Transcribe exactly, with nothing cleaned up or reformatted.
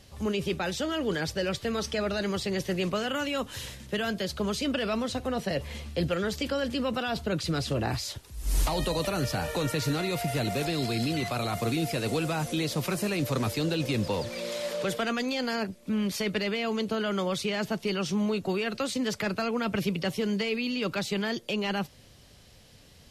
municipal. Son algunas de los temas que abordaremos en este tiempo de radio, pero antes, como siempre, vamos a conocer el pronóstico del tiempo para las próximas horas. Autocotransa, concesionario oficial B M W y Mini para la provincia de Huelva, les ofrece la información del tiempo. Pues para mañana mmm, se prevé aumento de la nubosidad hasta cielos muy cubiertos, sin descartar alguna precipitación débil y ocasional en Araz.